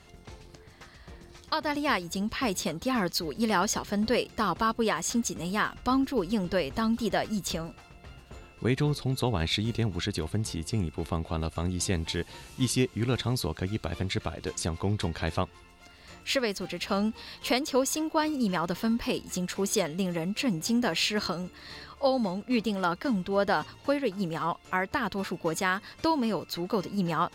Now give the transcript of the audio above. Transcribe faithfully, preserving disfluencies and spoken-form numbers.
澳大利亚已经派遣第二组医疗小分队到巴布亚新几内亚，帮助应对当地的疫情。维州从昨晚十一点五十九分起进一步放宽了防疫限制，一些娱乐场所可以百分之百的向公众开放。世卫组织称，全球新冠疫苗的分配已经出现令人震惊的失衡。欧盟预定了更多的辉瑞疫苗，而大多数国家都没有足够的疫苗